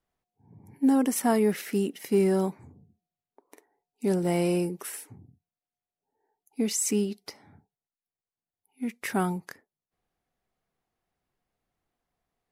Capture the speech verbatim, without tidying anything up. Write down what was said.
Notice how your feet feel, your legs, your seat, your trunk.